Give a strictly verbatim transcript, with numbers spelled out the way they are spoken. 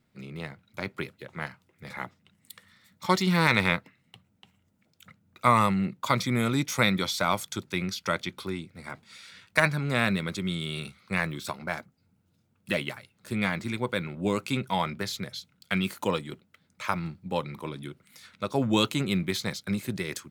นี้เนี่ยได้เปรียบเยอะมากนะครับข้อที่ห้านะฮะ um, continually train yourself to think strategically นะครับการทำงานเนี่ยมันจะมีงานอยู่สองแบบใหญ่ๆคืองานที่เรียกว่าเป็น working on business อันนี้คือกลยุทธ์ทำบนกลยุทธ์แล้วก็ working in business อันนี้คือ day to